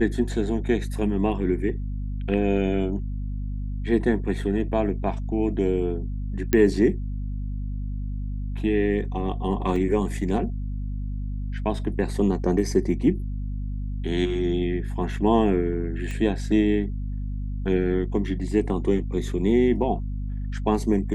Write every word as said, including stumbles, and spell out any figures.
C'est une saison qui est extrêmement relevée. Euh, j'ai été impressionné par le parcours de, du P S G qui est en- en- arrivé en finale. Je pense que personne n'attendait cette équipe. Et franchement, euh, je suis assez, euh, comme je disais tantôt, impressionné. Bon, je pense même que